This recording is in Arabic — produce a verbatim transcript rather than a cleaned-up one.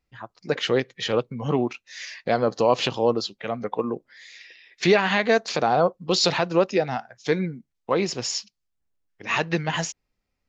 حاطط لك شويه اشارات مرور، يعني ما بتوقفش خالص والكلام ده كله. في حاجات في العالم، بص لحد دلوقتي انا فيلم كويس، بس لحد ما حاسس